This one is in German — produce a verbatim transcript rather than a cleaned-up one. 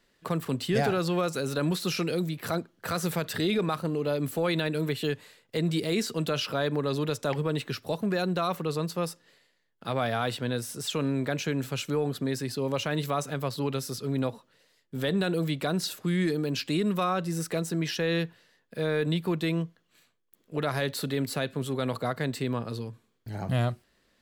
konfrontiert ja. oder sowas. Also da musst du schon irgendwie krank, krasse Verträge machen oder im Vorhinein irgendwelche N D As unterschreiben oder so, dass darüber nicht gesprochen werden darf oder sonst was. Aber ja, ich meine, es ist schon ganz schön verschwörungsmäßig so. Wahrscheinlich war es einfach so, dass es irgendwie noch, wenn dann irgendwie ganz früh im Entstehen war, dieses ganze Michelle-Nico-Ding. Oder halt zu dem Zeitpunkt sogar noch gar kein Thema. Also ja. ja.